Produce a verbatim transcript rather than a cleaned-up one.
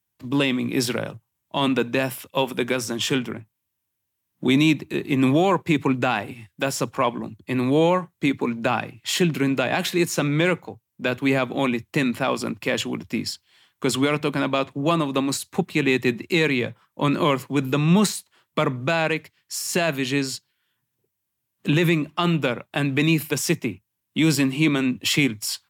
blaming Israel on the death of the Gazan children. We need, in war, people die. That's a problem. In war, people die. Children die. Actually, it's a miracle that we have only ten thousand casualties, because we are talking about one of the most populated area on earth with the most barbaric savages living under and beneath the city, using human shields